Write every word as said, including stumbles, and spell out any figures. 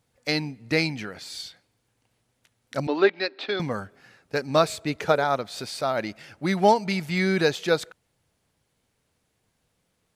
and dangerous. A malignant tumor that must be cut out of society. We won't be viewed as just